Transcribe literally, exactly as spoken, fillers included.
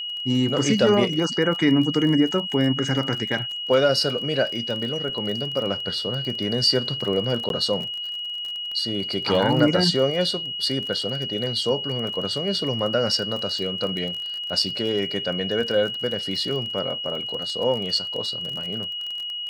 Y No, pues y sí, yo, también yo espero que en un futuro inmediato pueda empezar a practicar. puede hacerlo. Mira, y también lo recomiendan para las personas que tienen ciertos problemas del corazón. Sí, que, que Ah, hagan mira, natación y eso, sí, personas que tienen soplos en el corazón y eso los mandan a hacer natación también. Así que, que también debe traer beneficios para, para el corazón y esas cosas, me imagino.